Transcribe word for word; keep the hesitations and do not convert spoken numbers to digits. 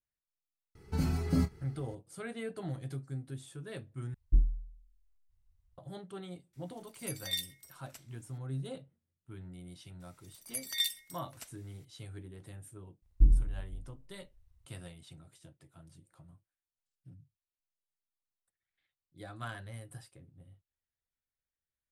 うんと、それで言うともう江戸くんと一緒で文、本当にもともと経済に入るつもりで文にに進学して、まあ普通に新振りで点数をそれなりに取って経済に進学したって感じかな。うん、いやまあね、確かにね。